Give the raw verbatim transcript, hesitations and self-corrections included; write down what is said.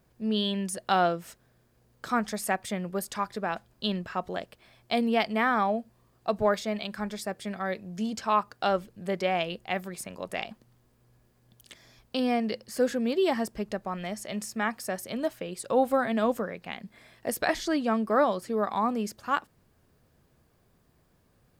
means of contraception was talked about in public. And yet now abortion and contraception are the talk of the day every single day. And social media has picked up on this and smacks us in the face over and over again, especially young girls who are on these platforms.